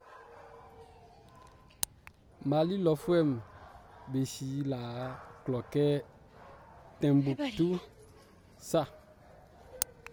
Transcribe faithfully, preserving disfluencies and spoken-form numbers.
Mali lɔfuem beshi la cloquet Timbuktu ça